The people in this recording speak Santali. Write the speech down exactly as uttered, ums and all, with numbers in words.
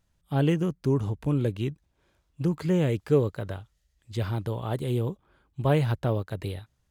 ᱟᱞᱮ ᱫᱚ ᱛᱩᱲ ᱦᱚᱯᱚᱱ ᱞᱟᱹᱜᱤᱫ ᱫᱩᱠ ᱞᱮ ᱟᱹᱭᱠᱟᱹᱣ ᱟᱠᱟᱫᱟ ᱡᱟᱦᱟᱸ ᱫᱚ ᱟᱡ ᱟᱭᱳ ᱵᱟᱭ ᱦᱟᱛᱟᱣ ᱟᱠᱟᱫᱮᱭᱟ ᱾